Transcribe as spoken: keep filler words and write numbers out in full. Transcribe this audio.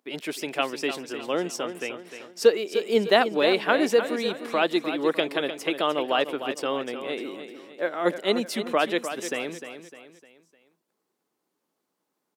interesting conversations and learn something. So in that way, how does every project that you work on kind of take on a life of its own? Are any two projects the same?